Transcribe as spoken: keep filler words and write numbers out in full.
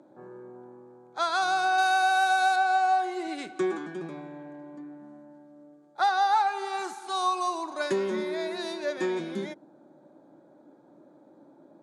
Ay, ay, es solo un rey.